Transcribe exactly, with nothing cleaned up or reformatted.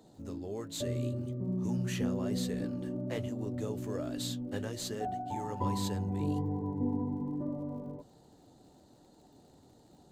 The Lord saying, Whom shall I send? And who will go for us? And I said, Here am I, send me.